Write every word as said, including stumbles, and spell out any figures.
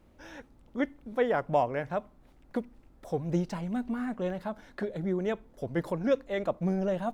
ไม่อยากบอกเลยครับคือผมดีใจมากๆเลยนะครับคือไอ้วิวเนี่ยผมเป็นคนเลือกเองกับมือเลยครับ